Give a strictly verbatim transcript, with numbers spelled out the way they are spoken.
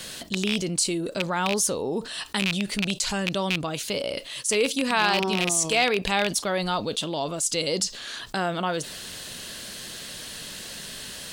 lead into arousal, and you can be turned on by fear. So if you had, oh. you know, scary parents growing up, which a lot of us did, um, and I was